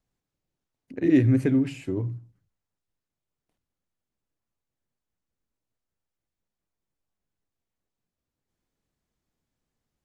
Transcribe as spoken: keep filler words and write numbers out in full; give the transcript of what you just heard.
ايه مثل وشو؟